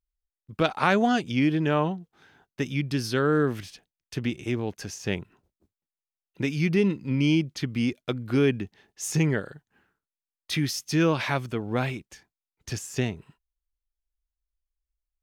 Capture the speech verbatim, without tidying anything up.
But I want you to know that you deserved to be able to sing, that you didn't need to be a good singer to still have the right to sing.